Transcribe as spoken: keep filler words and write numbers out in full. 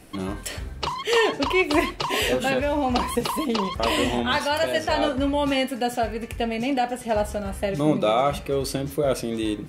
Não. O que que... Vai ver um romance assim. Um romance Agora pesado. Você tá no, no momento da sua vida que também nem dá pra se relacionar sério com Não dá, né? Acho que eu sempre fui assim de